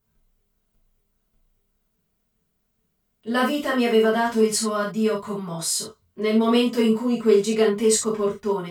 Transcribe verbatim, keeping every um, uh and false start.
La vita mi aveva dato il suo addio commosso, nel momento in cui quel gigantesco portone